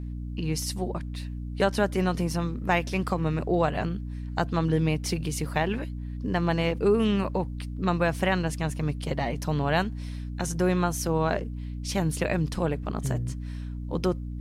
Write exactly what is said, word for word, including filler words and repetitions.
är ju svårt. Jag tror att det är någonting som verkligen kommer med åren. Att man blir mer trygg i sig själv. När man är ung och man börjar förändras ganska mycket där i tonåren. Alltså då är man så känslig och ömtålig på något mm. sätt. Och då